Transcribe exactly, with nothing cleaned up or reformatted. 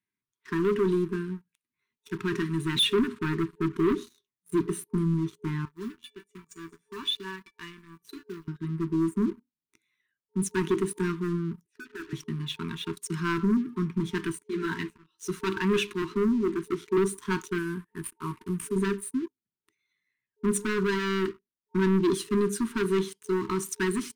Hallo du Liebe, ich habe heute eine sehr schöne Folge für dich. Sie ist nämlich der Wunsch bzw. Vorschlag einer Zuhörerin gewesen. Und zwar geht es darum, Völkerrechte in der Schwangerschaft zu haben. Und mich hat das Thema einfach sofort angesprochen, sodass ich Lust hatte, es auch umzusetzen. Und zwar, weil man, wie ich finde, Zuversicht so aus zwei Sichten